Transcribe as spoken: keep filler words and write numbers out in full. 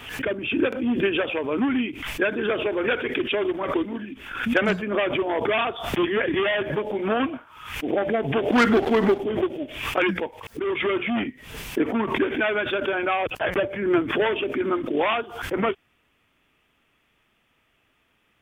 Comme ici, il est déjà sauvé nous, il y a déjà sauvé, il y a quelque chose de moins que nous. Il y a mettre une radio en place, il y a beaucoup de monde. On comprend beaucoup et beaucoup et beaucoup et beaucoup à l'époque. Mais aujourd'hui, écoute, les filles avaient un certain âge, elles n'ont plus le même force, elles n'ont plus le même courage. Et moi,